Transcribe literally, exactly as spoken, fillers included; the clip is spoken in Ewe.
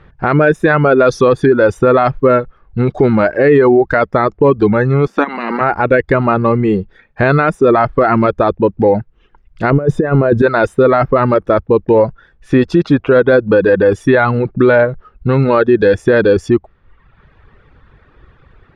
Ame sia ame le sɔ si le se la ƒe ŋkume eye wo katã kpɔ domenyusẽ mama aɖeke manɔmi hena se la ƒe ametakpɔkpɔ. Ame sia ame dze na se la ƒe ametakpɔkpɔ si tsi tsitre ɖe gbeɖeɖe sia ŋu kple nuŋlɔɖi ɖe sia ɖe si